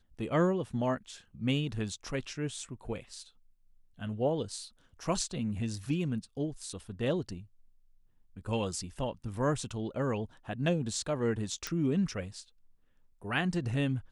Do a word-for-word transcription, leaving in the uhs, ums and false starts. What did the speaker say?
the Earl of March made his treacherous request, and Wallace, trusting his vehement oaths of fidelity, because he thought the versatile Earl had now discovered his true interest, granted him